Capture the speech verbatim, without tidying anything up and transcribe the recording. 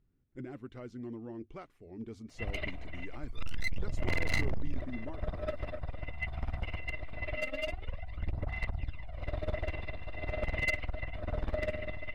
And advertising on the wrong platform doesn't sell B two B either. That's why if you're a B two B marketer...